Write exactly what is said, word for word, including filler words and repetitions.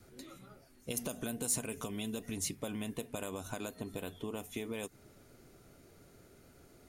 Esta planta se recomienda principalmente para bajar la temperatura, fiebre o dolor.